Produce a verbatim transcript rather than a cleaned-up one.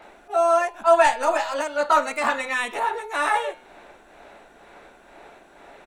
เฮ้ยเอาแหวะแล้วแหวะแล้วแล้วตอนนั้นแกทำยังไงแกทำยังไง